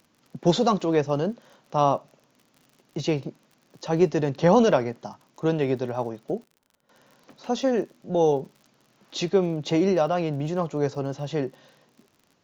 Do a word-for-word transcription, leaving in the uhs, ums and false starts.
보수당 쪽에서는 다 이제 자기들은 개헌을 하겠다 그런 얘기들을 하고 있고, 사실 뭐 지금 제일 야당인 민주당 쪽에서는 사실